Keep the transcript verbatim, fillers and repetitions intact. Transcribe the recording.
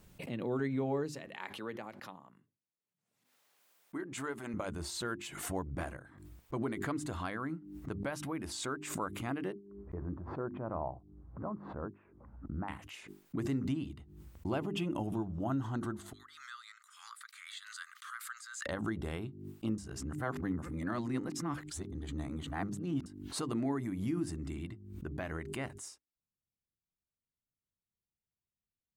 and order yours at Acura dot com. We're driven by the search for better. But when it comes to hiring, the best way to search for a candidate isn't to search at all. Don't search. Match with Indeed. Leveraging over one hundred forty million qualifications and preferences every day, so the more you use Indeed, the better it gets.